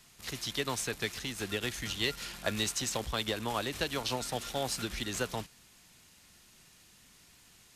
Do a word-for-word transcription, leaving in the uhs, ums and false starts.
critiqué dans cette crise des réfugiés. Amnesty s'en prend également à l'état d'urgence en France depuis les attentats.